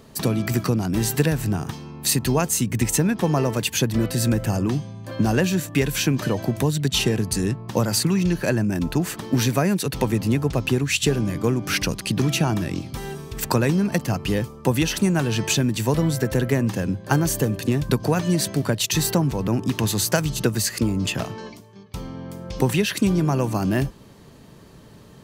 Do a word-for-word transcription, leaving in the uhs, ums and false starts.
Stolik wykonany z drewna. W sytuacji, gdy chcemy pomalować przedmioty z metalu, należy w pierwszym kroku pozbyć się rdzy oraz luźnych elementów, używając odpowiedniego papieru ściernego lub szczotki drucianej. W kolejnym etapie powierzchnię należy przemyć wodą z detergentem, a następnie dokładnie spłukać czystą wodą i pozostawić do wyschnięcia. Powierzchnie niemalowane